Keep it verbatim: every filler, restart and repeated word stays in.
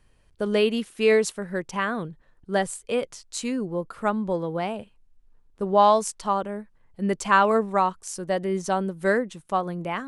The lady fears for her town, lest it, too, will crumble away. The walls totter, and the tower rocks so that it is on the verge of falling down.